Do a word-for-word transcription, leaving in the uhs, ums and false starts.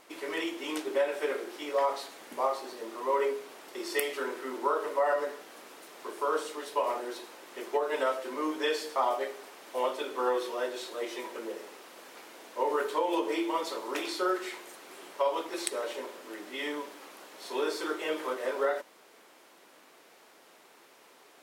The committee deemed the benefit of the key locks boxes in promoting a safer and improved work environment for first responders important enough to move this topic onto the borough's legislation committee. Over a total of eight months of research, public discussion, review, solicitor input, and recommendation,